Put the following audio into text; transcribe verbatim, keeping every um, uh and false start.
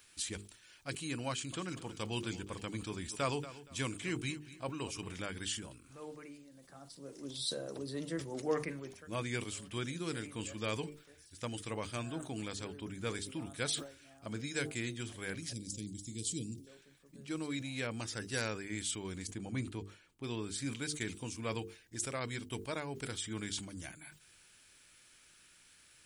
Aquí en Washington, el portavoz del Departamento de Estado, John Kirby, habló sobre la agresión. Nadie resultó herido en el consulado. Estamos trabajando con las autoridades turcas a medida que ellos realicen esta investigación. Yo no iría más allá de eso en este momento. Puedo decirles que el consulado estará abierto para operaciones mañana.